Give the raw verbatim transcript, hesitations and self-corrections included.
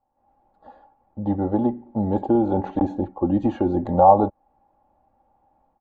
Die bewilligten Mittel sind schließlich politische Signale.